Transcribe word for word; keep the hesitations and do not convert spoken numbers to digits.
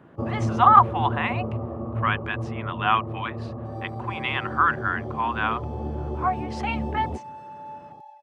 "This is awful, Hank," cried Betsy in a loud voice, and Queen Anne heard her and called out, "Are you safe, Betsy?"